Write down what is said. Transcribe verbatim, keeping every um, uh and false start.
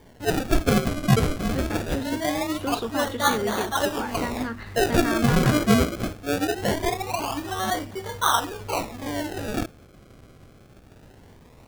说实话就是有一点奇怪，但他但他慢慢